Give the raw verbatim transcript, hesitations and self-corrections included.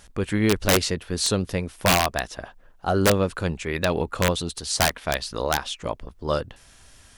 but we replace it with something far better, a love of country that will cause us to sacrifice the last drop of blood.